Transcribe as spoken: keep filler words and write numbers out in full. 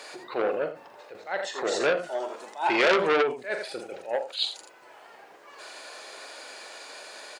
corner, the back corner, the overall depth of the box,